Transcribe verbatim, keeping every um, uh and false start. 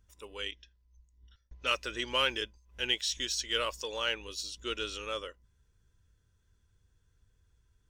to wait. Not that he minded. Any excuse to get off the line was as good as another.